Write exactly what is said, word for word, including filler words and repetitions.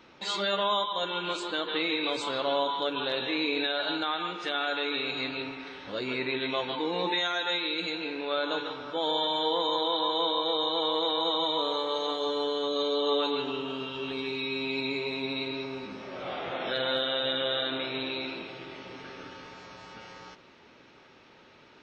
صراط المستقيم صراط الذين أنعمت عليهم غير المغضوب عليهم ولا الضالين آمين.